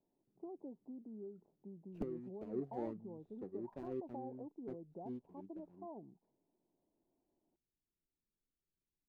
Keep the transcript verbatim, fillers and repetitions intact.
Georgia's D B H D D is warning all Georgians that half of all opioid deaths happen at home.